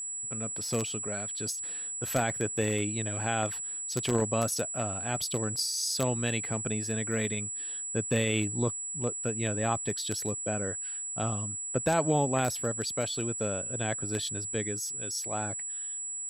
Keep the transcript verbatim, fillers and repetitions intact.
Open up the Social Graph, just the fact that they, you know, have such a robust uh, app store and so many companies integrating that they look, look that, you know, the optics just look better. Um, but that won't last forever, especially with a, an acquisition as big as, as Slack.